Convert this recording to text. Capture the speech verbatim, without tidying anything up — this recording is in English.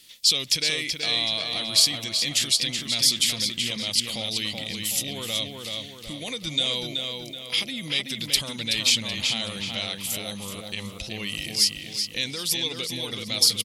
So today, so today uh, I received an interesting, interesting message from an E M S colleague in Florida who wanted to know, how do you make the determination on hiring back former employees? And there's a little bit more to the message,